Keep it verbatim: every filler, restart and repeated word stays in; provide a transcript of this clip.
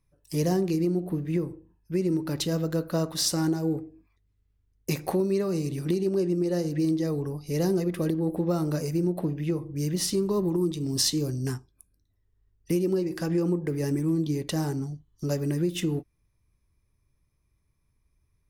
era ng'ebimu ku byo biri mu katyabaga ka kusaanawo. Ekkuumiro eryo lirimu ebimera eby'enjawulo era nga bitwalibwa okuba nga ebimu ku byo bye bisinga obulungi mu nsi yonna. Lirimu ebika by'omuddo bya mirundi etaano nga bino bikyuka